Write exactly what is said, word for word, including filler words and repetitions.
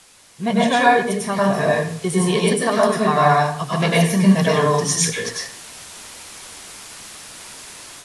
Metro Iztacalco is in the Iztacalco borough of the Mexican Federal District.